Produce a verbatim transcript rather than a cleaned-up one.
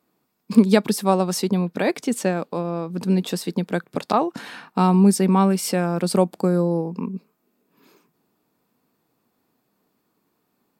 Я працювала в освітньому проєкті, це видавничо-освітній проєкт «Портал». Ми займалися розробкою